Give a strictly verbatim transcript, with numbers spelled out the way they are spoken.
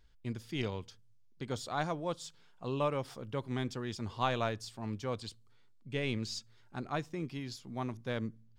in the field, because I have watched a lot of uh, documentaries and highlights from George's games, and I think he's one of the